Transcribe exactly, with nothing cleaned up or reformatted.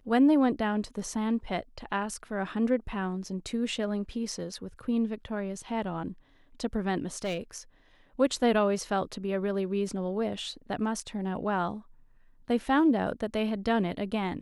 When they went down to the sand pit to ask for a hundred pounds in two shilling pieces with Queen Victoria's head on, to prevent mistakes, which they'd always felt to be a really reasonable wish that must turn out well, they found out that they had done it again.